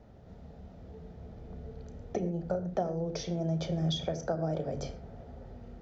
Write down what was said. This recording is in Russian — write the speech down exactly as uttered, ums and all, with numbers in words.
ты никогда лучше не начинаешь разговаривать